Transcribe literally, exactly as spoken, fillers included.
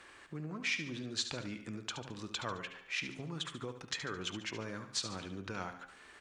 When once she was in the study in the top of the turret, she almost forgot the terrors which lay outside in the dark.